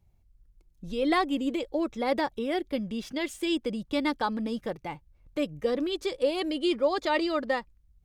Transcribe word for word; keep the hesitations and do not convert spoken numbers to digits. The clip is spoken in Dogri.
येलागिरी दे होटलै दा एयर कंडीशनर स्हेई तरीके नै कम्म नेईं करदा ऐ ते गर्मी च एह् मिगी रोह् चाढ़ी ओड़दा ऐ।